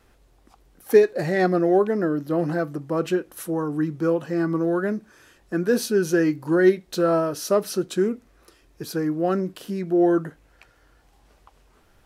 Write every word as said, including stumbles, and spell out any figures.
fit a Hammond organ or don't have the budget for a rebuilt Hammond organ. And this is a great uh, substitute. It's a one keyboard